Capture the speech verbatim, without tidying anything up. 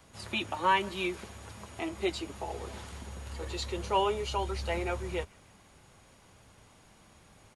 his feet behind you and pitching forward. So just controlling your shoulder, staying over your hip.